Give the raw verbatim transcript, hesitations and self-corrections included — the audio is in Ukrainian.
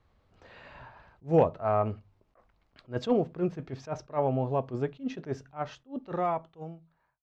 Вот. А на цьому, в принципі, вся справа могла б і закінчитись, аж тут раптом